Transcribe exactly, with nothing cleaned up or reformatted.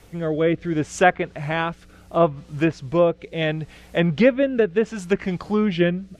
Our way through the second half of this book, and and given that this is the conclusion